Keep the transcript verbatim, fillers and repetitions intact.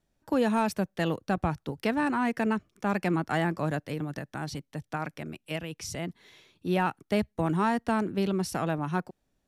Haku ja haastattelu tapahtuu kevään aikana. Tarkemmat ajankohdat ilmoitetaan sitten tarkemmin erikseen. Ja Teppoon haetaan Vilmassa olevan haku